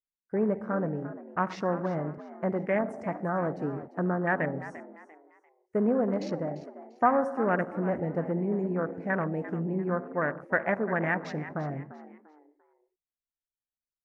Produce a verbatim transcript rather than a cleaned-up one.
green economy, offshore wind, and advanced technology, among others. The new initiative follows through on a commitment of the new New York panel Making New York Work for Everyone action plan.